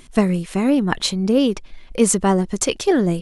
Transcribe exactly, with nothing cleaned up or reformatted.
Very, very much indeed. Isabella particularly.